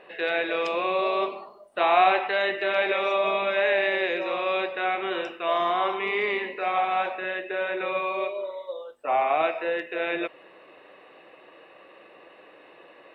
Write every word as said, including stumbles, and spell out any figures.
चलो साथ चलो ए गौतम स्वामी साथ चलो साथ चलो।